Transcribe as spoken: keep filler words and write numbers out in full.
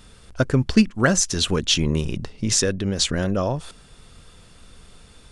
"A complete rest is what you need," he said to Miss Randolph.